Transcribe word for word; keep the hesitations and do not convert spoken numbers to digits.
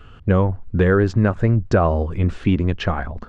No, there is nothing dull in feeding a child.